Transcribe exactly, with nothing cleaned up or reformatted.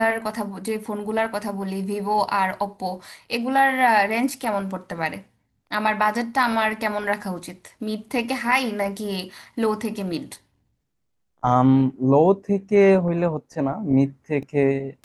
কথা ব- যে ফোনগুলার কথা বলি, ভিভো আর ওপ্পো, এগুলার রেঞ্জ কেমন পড়তে পারে? আমার বাজেটটা আমার কেমন রাখা উচিত? মিড থেকে হাই নাকি লো থেকে মিড? আম লো থেকে হইলে হচ্ছে না, মিড থেকে